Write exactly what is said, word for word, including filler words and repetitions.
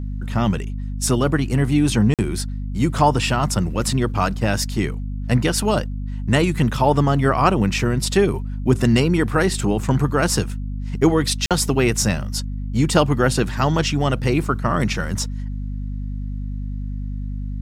or comedy, celebrity interviews or news, you call the shots on what's in your podcast queue. And guess what? Now you can call them on your auto insurance too with the Name Your Price tool from Progressive. It works just the way it sounds. You tell Progressive how much you want to pay for car insurance,